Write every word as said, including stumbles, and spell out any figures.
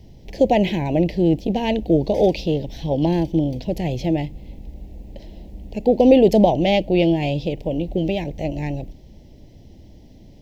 คือปัญหามันคือที่บ้านกูก็โอเคกับเขามากมึงเข้าใจใช่ไหมแต่กูก็ไม่รู้จะบอกแม่กูยังไงเหตุผลที่กูไม่อยากแต่งงานกับ